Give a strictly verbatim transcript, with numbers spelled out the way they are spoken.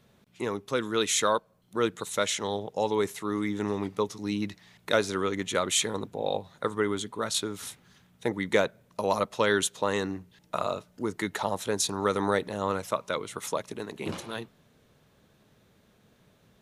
You know, we played really sharp, really professional all the way through, even when we built a lead. Guys did a really good job of sharing the ball. Everybody was aggressive. I think we've got a lot of players playing uh, with good confidence and rhythm right now, and I thought that was reflected in the game tonight.